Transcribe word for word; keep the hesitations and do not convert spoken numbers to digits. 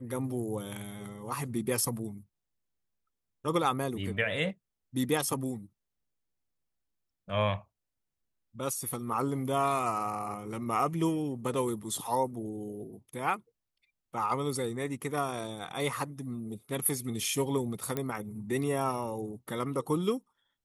جنبه آه، واحد بيبيع صابون، رجل اعمال وكده. بيبيع ايه؟ بيبيع صابون. اه. بس فالمعلم ده آه، لما قابله بدأوا يبقوا صحاب وبتاع. فعملوا زي نادي كده، آه، اي حد متنرفز من الشغل ومتخانق مع الدنيا والكلام ده كله